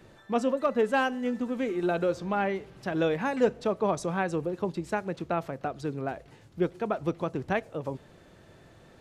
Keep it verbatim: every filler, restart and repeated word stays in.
Mặc dù vẫn còn thời gian nhưng thưa quý vị là đội Smile trả lời hai lượt cho câu hỏi số hai rồi vẫn không chính xác nên chúng ta phải tạm dừng lại việc các bạn vượt qua thử thách ở vòng